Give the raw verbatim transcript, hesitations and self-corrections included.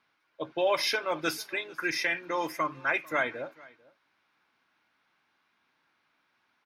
A portion of the string crescendo from Knight Rider!